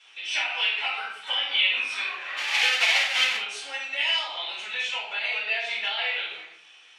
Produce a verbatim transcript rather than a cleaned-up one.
chocolate covered Funyuns, and there's a hard food would slim down on the traditional Bangladeshi diet of